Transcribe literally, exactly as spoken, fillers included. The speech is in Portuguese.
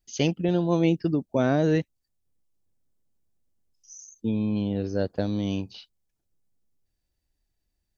Sempre no momento do quase. Sim, exatamente.